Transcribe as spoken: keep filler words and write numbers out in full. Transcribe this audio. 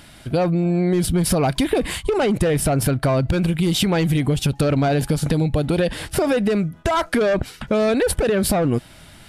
Mi s-o la. Cred că e mai interesant să-l caut, pentru că e și mai înfricoșător, mai ales că suntem în pădure, să vedem dacă uh, ne speriem sau nu.